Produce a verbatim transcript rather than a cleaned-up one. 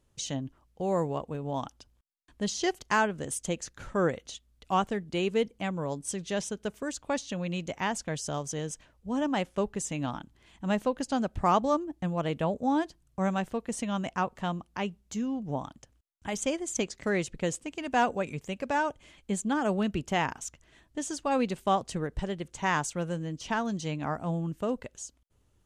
or what we want. The shift out of this takes courage. Author David Emerald suggests that the first question we need to ask ourselves is, what am I focusing on? Am I focused on the problem and what I don't want, or am I focusing on the outcome I do want? I say this takes courage because thinking about what you think about is not a wimpy task. This is why we default to repetitive tasks rather than challenging our own focus.